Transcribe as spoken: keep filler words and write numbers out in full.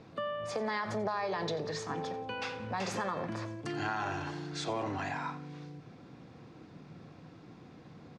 Senin hayatın daha eğlencelidir sanki. Bence sen anlat. Ha, sorma ya.